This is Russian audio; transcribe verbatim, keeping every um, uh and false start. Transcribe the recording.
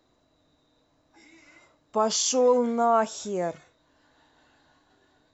пошел нахер